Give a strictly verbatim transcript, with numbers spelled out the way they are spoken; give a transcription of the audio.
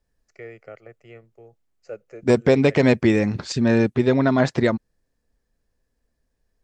Es que dedicarle tiempo. O sea, te, te Depende que dedicaría. me piden. Si me piden una maestría